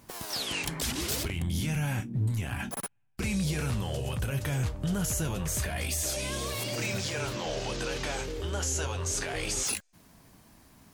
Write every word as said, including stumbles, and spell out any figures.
Премьера дня. Премьера нового трека на Seven Skies. Премьера нового трека на Seven Skies.